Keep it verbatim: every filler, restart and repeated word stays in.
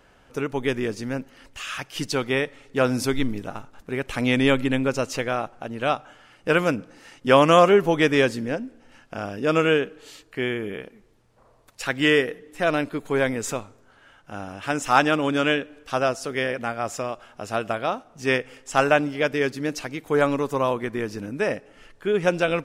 들을 보게 되어지면 다 기적의 연속입니다. 우리가 당연히 여기는 것 자체가 아니라, 여러분 연어를 보게 되어지면 아, 연어를 그 자기의 태어난 그 고향에서 아, 한 사 년 오 년을 바닷속에 나가서 살다가 이제 산란기가 되어지면 자기 고향으로 돌아오게 되어지는데, 그 현장을